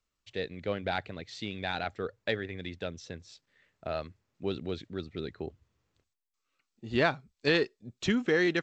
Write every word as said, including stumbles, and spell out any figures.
it, and going back and like seeing that after everything that he's done since um, was was was really cool. Yeah, it two very different